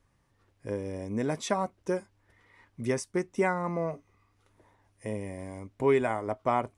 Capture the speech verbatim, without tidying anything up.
eh, nella chat, vi aspettiamo. Eh, poi la, la parte